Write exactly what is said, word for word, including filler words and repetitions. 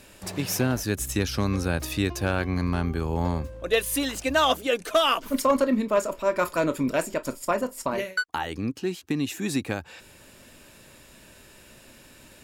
Ich saß jetzt hier schon seit vier Tagen in meinem Büro. Und jetzt ziele ich genau auf Ihren Kopf! Und zwar unter dem Hinweis auf Paragraph dreihundertfünfunddreißig Absatz zwei Satz zwei. Yeah. Eigentlich bin ich Physiker.